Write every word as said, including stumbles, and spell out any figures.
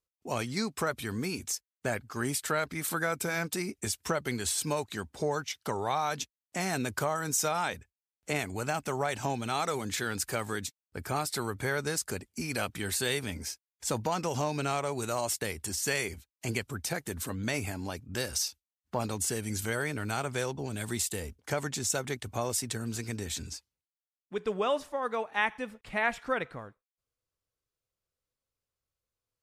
While you prep your meats, that grease trap you forgot to empty is prepping to smoke your porch, garage, and the car inside. And without the right home and auto insurance coverage, the cost to repair this could eat up your savings. So bundle home and auto with Allstate to save and get protected from mayhem like this. Bundled savings vary and are not available in every state. Coverage is subject to policy terms and conditions. With the Wells Fargo Active Cash Credit Card,